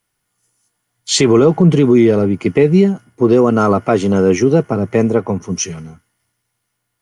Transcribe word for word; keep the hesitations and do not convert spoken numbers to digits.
Si voleu contribuir a la Viquipèdia, podeu anar a la pàgina d'ajuda per aprendre com funciona.